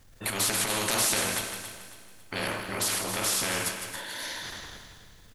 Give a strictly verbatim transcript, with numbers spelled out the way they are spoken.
O que você falou tá certo. É, o que você falou tá certo.